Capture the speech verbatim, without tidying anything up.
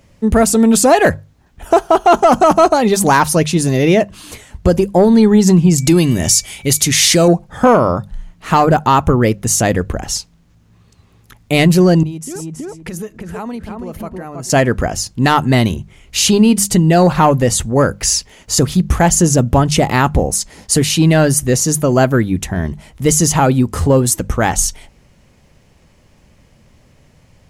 press him into cider. And he just laughs like she's an idiot. But the only reason he's doing this is to show her how to operate the cider press. Angela needs, because because how many people how many have fucked around with a cider press? Not many. She needs to know how this works. So he presses a bunch of apples. So she knows this is the lever you turn. This is how you close the press.